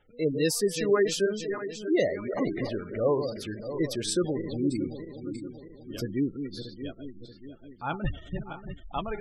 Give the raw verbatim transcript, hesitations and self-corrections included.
In this situation, yeah, yeah, it's your goal. It's your, it's your civil duty to do this. I'm gonna, I'm gonna